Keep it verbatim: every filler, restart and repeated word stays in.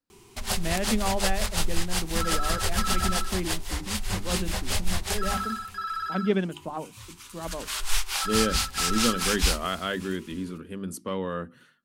managing all that and getting them to where they are after making that trade in season, it was in season that trade happened. I'm giving him his flowers. Bravo. Yeah, yeah, yeah, he's done a great job. I, I agree with you. He's him and Spo are